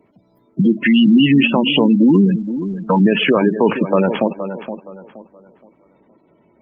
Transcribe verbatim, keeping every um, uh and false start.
depuis mille huit cent soixante-douze. Donc bien sûr, à l'époque, c'est pas la France.